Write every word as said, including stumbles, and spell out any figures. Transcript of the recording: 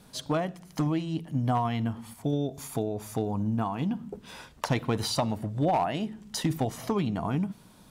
squared, three nine four four four nine. Take away the sum of y, two four three nine.